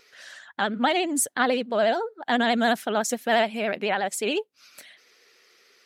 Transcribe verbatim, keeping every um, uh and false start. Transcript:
Um, my name's Ali Boyle, and I'm a philosopher here at the L S E.